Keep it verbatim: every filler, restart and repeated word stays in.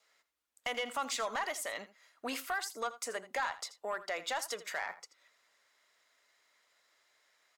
And in functional medicine, we first look to the gut or digestive tract